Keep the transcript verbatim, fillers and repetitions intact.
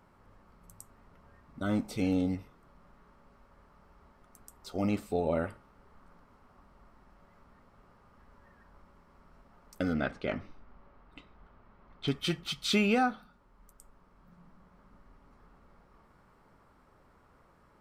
nineteen, twenty-four, and then that's game. Ch-ch-ch-chia.